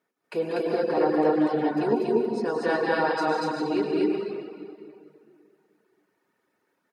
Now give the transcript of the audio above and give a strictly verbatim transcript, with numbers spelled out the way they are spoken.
que no té caràcter normatiu s'haurà de substituir